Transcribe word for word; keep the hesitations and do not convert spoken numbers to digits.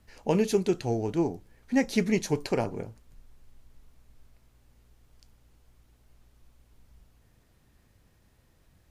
어느 정도 더워도 그냥 기분이 좋더라고요.